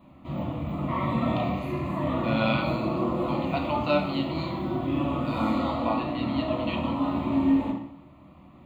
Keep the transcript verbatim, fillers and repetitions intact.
Euh, donc Atlanta, Miami, euh, on parlait de Miami il y a deux minutes.